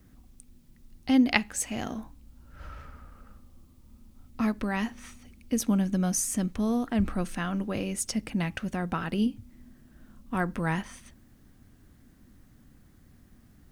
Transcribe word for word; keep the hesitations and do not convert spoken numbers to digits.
and exhale. Our breath is one of the most simple and profound ways to connect with our body. Our breath